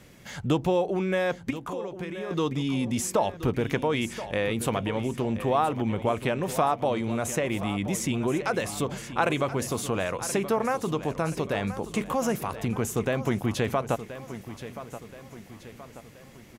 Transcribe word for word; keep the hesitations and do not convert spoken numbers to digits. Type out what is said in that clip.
Dopo un piccolo periodo di, di stop, perché poi eh, insomma abbiamo avuto un tuo album qualche anno fa, poi una serie di, di singoli, adesso arriva questo Solero. Sei tornato dopo tanto tempo, che cosa hai fatto in questo tempo in cui ci hai fatta?